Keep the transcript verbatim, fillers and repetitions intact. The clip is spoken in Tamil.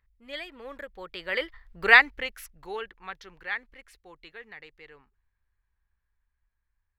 நிலை மூன்று போட்டிகளில் கிராண்ட் பிரிக்ஸ் கோல்ட் மற்றும் கிராண்ட் பிரிக்ஸ் போட்டிகள் நடைபெறும்.